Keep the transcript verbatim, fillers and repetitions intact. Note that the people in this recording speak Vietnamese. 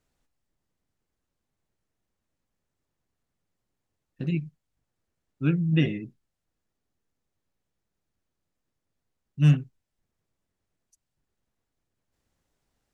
Thế thì cứ để. Ừ.